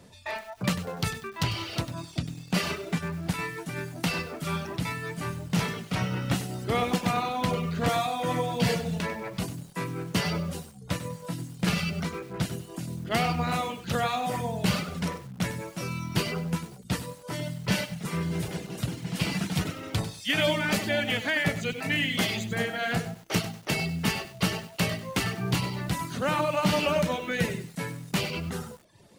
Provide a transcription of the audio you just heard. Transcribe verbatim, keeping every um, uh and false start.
Knees, baby, crawl all over me.